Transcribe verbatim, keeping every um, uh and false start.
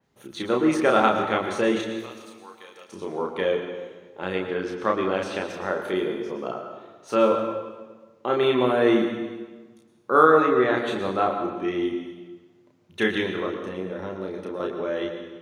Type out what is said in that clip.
You've at least got to have the conversation. That doesn't work out. That doesn't work out. I think there's probably less chance for hard feelings on that. So, I mean, my early reactions on that would be they're doing the right thing, they're handling it the right way.